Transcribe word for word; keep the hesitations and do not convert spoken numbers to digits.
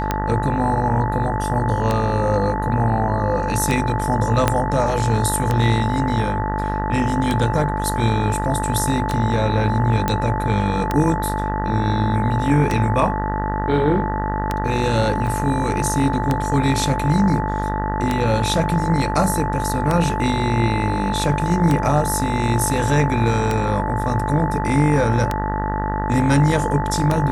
euh, comment, comment prendre, euh, comment euh, essayer de prendre l'avantage sur les lignes, les lignes d'attaque, puisque je pense, tu sais qu'il y a la ligne d'attaque euh, haute, le milieu et le bas. Mhm. Et euh, il faut essayer de contrôler chaque ligne. Et euh, chaque ligne a ses personnages et chaque ligne a ses, ses règles euh, en fin de compte et euh, la- les manières optimales de